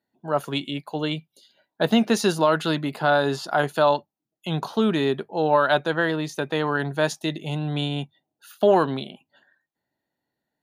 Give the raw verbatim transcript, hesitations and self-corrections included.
roughly equally. I think this is largely because I felt included, or at the very least that they were invested in me for me.